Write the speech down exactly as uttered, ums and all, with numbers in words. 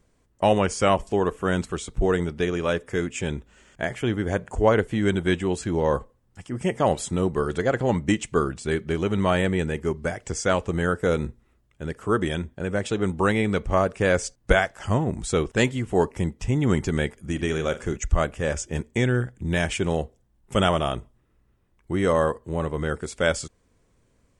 all my South Florida friends for supporting the Daily Life Coach. And actually, we've had quite a few individuals who are, we can't call them snowbirds. I got to call them beach birds. They they live in Miami and they go back to South America and, and the Caribbean, and they've actually been bringing the podcast back home. So thank you for continuing to make the Daily Life Coach podcast an international phenomenon. We are one of America's fastest